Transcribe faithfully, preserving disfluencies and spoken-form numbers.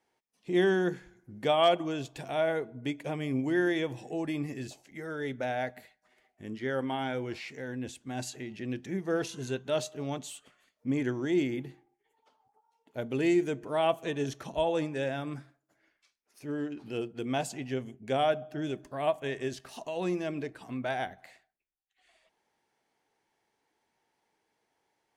Here, God was tired, becoming weary of holding his fury back, and Jeremiah was sharing this message. In the two verses that Dustin wants me to read, I believe the prophet is calling them through the, the message of God through the prophet is calling them to come back.